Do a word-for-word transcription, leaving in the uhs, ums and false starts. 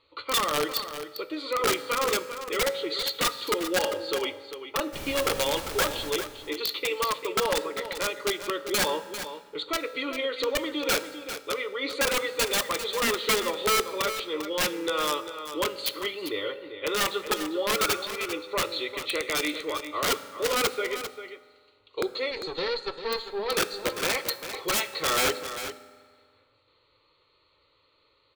cards, but this is how we found them. They're actually stuck to a wall, so we, so we unpeeled them all. Unfortunately, they just came off the walls like a concrete brick wall. There's quite a few here, so let me do this. Let me reset everything up. I just wanted to show you the whole collection in one, uh, one screen there, and then I'll just put one at a time in front so you can check out each one. Alright, hold on a second. Okay, so there's the first one. It's the Mac Quack card.